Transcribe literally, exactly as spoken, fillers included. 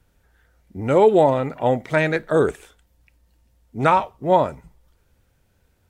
No one on planet Earth, not one,